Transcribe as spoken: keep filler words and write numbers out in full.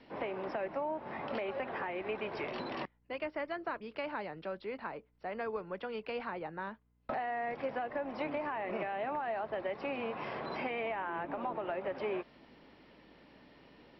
四五歲都未識睇呢啲住。你嘅寫真集以機械人做主題，仔女會唔會中意機械人啊？誒、呃，其實佢唔中意機械人㗎，因為我仔仔中意車啊，咁我個女就中意。